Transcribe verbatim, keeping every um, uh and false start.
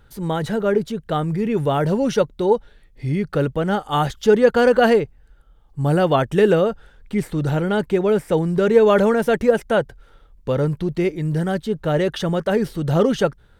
माझ्या गाडीची कामगिरी वाढवू शकतो ही कल्पना आश्चर्यकारक आहे. मला वाटलेलं की सुधारणा केवळ सौंदर्य वाढवण्यासाठी असतात, परंतु ते इंधनाची कार्यक्षमताही सुधारू शक